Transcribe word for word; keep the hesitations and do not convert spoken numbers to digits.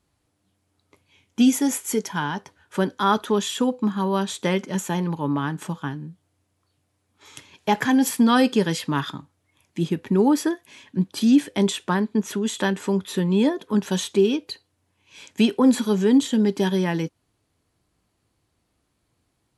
Dieses Zitat von Arthur Schopenhauer stellt er seinem Roman voran. Er kann uns neugierig machen, wie Hypnose im tief entspannten Zustand funktioniert und versteht, wie unsere Wünsche mit der Realität